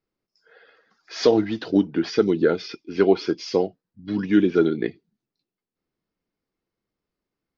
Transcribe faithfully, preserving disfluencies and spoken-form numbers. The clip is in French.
cent huit route de Samoyas, zéro sept, cent Boulieu-les-Annonay